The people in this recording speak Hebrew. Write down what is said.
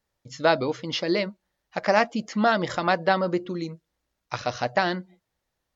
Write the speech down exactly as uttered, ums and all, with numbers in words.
מצווה באופן שלם, הכלה תטמא מחמת דם הבתולים, אך החתן